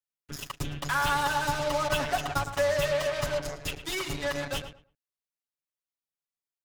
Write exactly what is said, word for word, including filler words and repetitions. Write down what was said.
I wanna help myself, be in the